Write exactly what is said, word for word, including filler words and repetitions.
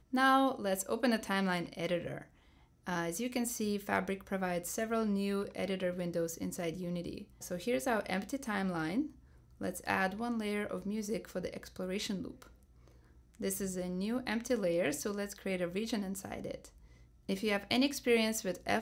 Now let's open the timeline editor. Uh, as you can see, Fabric provides several new editor windows inside Unity. So here's our empty timeline. Let's add one layer of music for the exploration loop. This is a new empty layer, so let's create a region inside it. If you have any experience with F